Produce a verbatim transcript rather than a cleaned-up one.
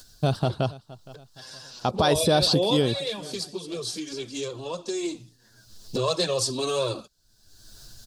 Rapaz, Bom, você acha que... Ontem eu fiz pros meus filhos aqui, ontem... Ontem não, semana...